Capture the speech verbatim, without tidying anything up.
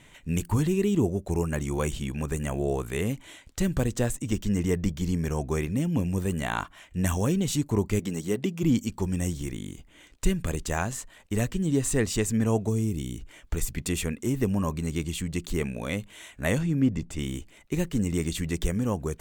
Nĩ kwĩrĩgĩrĩirwo gũkorwo na riũa ihiũ mũthenya wothe, temperatures igĩkinyeria digrii mĩrongo ĩrĩ na ĩmwe mũthenya, na hwaĩ-inĩ cikũrũke nginyagia digrii ikũmi na igĩrĩ. Temperatures irakinyeria Celsius mĩrongo ĩrĩ, precipitation ĩ thĩ mũno nginyagia gĩcunjĩ kĩa ĩmwe, nayo humidity ĩgakinyeria gĩcunjĩ kĩa mĩrongo